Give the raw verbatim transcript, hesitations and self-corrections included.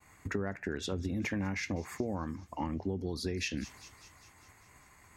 Directors of the International Forum on Globalization.